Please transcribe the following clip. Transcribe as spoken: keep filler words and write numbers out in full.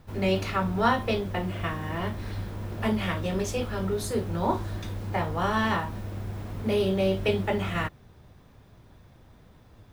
ในคำว่าเป็นปัญหาปัญหายังไม่ใช่ความรู้สึกเนาะแต่ว่าในในเป็นปัญหา